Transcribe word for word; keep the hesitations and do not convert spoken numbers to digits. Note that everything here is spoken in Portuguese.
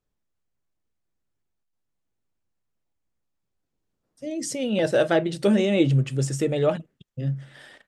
Sim, sim, essa vibe de torneio mesmo, de você ser melhor, né?